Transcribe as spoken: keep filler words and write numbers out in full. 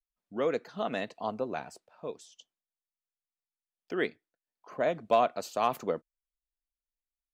wrote a comment on the last post. three. Craig bought a software